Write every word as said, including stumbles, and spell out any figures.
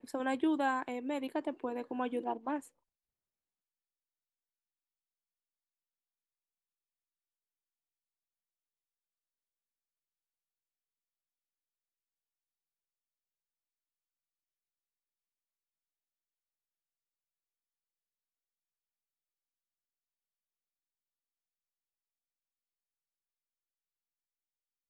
O sea, una ayuda eh, médica te puede como ayudar más.